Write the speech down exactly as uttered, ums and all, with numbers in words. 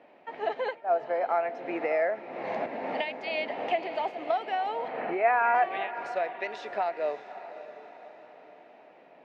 I was very honored to be there. And I did Kenton's awesome logo. Yeah. So I've been to Chicago